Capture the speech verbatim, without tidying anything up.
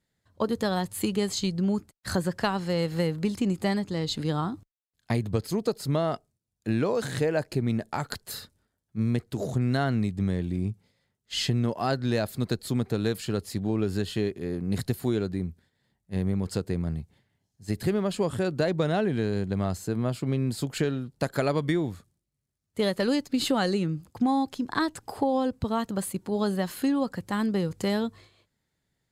עוד יותר להציג איזושהי דמות חזקה ו- ובלתי ניתנת לשבירה. ההתבצרות עצמה לא החלה כמין אקט מתוכנן, נדמה לי, שנועד להפנות את תשומת הלב של הציבור לזה שנחטפו ילדים ממוצא תימני. זה התחיל ממשהו אחר די בנאלי למעשה, משהו מין סוג של תקלה בביוב. תראה, תלוי את מי שואלים. כמו כמעט כל פרט בסיפור הזה, אפילו הקטן ביותר,